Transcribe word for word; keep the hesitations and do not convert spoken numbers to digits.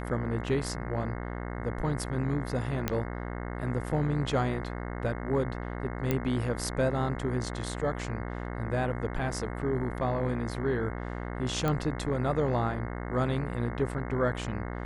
from an adjacent one, the pointsman moves a handle, and the foaming giant that would, it may be, have sped on to his destruction, and that of the passive crew who follow in his rear, is shunted to another line, running in a different direction,